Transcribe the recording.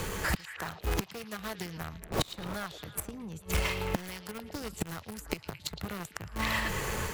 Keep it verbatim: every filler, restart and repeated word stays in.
Христа, який нагадує нам, що наша цінність не ґрунтується на успіхах чи поразках,